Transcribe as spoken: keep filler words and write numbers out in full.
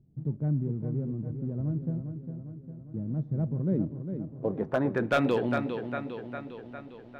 Cambie el gobierno en Castilla-La Mancha y además será por ley. Porque están intentando un...